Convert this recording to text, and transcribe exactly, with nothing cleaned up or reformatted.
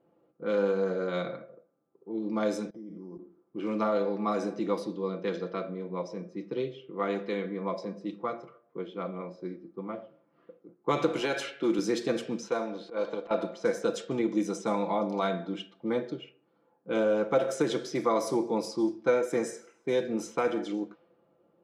Uh, o mais antigo, o jornal mais antigo ao sul do Alentejo, datado de mil novecentos e três, vai até mil novecentos e quatro, depois já não se editou mais. Quanto a projetos futuros, este ano começamos a tratar do processo da disponibilização online dos documentos, uh, para que seja possível a sua consulta sem ser necessário deslocar.